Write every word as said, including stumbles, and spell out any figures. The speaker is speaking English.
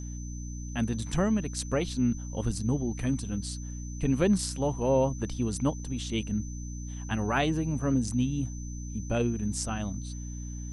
and the determined expression of his noble countenance convinced Loch Awe that he was not to be shaken, and rising from his knee, he bowed in silence.